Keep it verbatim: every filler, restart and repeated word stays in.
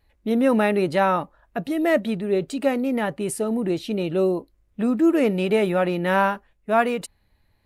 မြေမြုပ်မိုင်းတွေကြောင့်အပြစ်မဲ့ပြည်သူတွေထိခိုက်နစ်နာသေဆုံးမှုတွေရှိနေလို့လူထုတွေနေတဲ့ရွာတွေနာရွာတွေ